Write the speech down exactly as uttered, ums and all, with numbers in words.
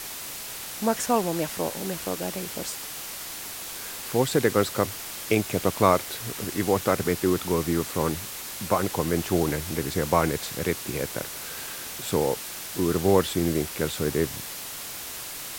Max Holm, om jag, om jag frågar dig först. För oss är det ganska enkelt och klart. I vårt arbete utgår vi ju från barnkonventionen, det vill säga barnets rättigheter. Så ur vår synvinkel så är det